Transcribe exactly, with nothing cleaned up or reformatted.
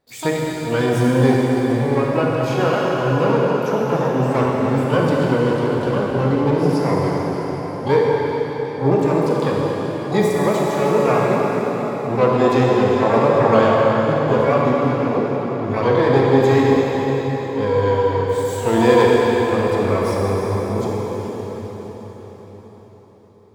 yüksek menzilli mühimmatlar taşıyarak onları çok daha uzak, yüzlerce kilometre öteden bulabilmenizi sağlıyor. Ve bunu tanıtırken bir savaş uçağını dahi vurabileceği gibi havadan havaya ilk defa bir uçağın muharebe edebileceği gibi e, söyleyerek tanıtıldı aslında.